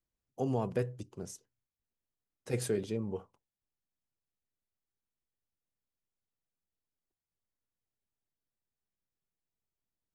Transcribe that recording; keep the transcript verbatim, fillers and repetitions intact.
O muhabbet bitmez. Tek söyleyeceğim bu.